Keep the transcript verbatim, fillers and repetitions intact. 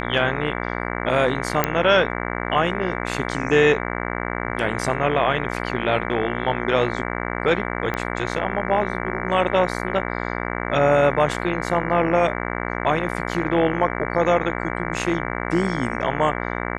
Yani e, insanlara aynı şekilde ya insanlarla aynı fikirlerde olmam birazcık garip açıkçası ama bazı durumlarda aslında e, başka insanlarla aynı fikirde olmak o kadar da kötü bir şey değil ama